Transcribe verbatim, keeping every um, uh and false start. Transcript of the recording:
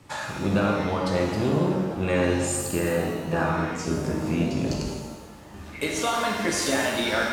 without more ado, let's get down to the video. Islam and Christianity are